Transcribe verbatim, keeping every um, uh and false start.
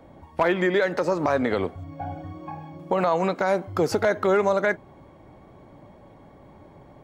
File दिली आणि तसाच बाहेर निघालो. पण आऊन काय कसं काय कळलं मला काय